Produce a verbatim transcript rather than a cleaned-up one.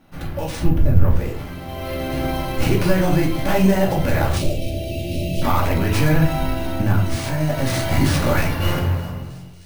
Osud Evropy. Hitlerovy tajné operace. Pátek večer na C S History.